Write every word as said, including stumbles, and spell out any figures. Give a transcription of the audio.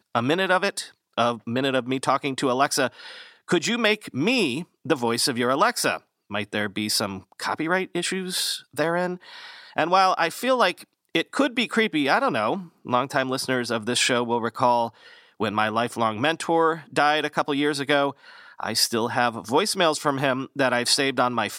a minute of it, a minute of me talking to Alexa. Could you make me the voice of your Alexa? Might there be some copyright issues therein? And while I feel like it could be creepy, I don't know. Longtime listeners of this show will recall when my lifelong mentor died a couple years ago. I still have voicemails from him that I've saved on my